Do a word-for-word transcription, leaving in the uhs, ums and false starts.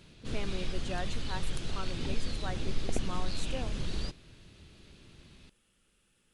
The family of the judge who passes upon the case is likely to be smaller still.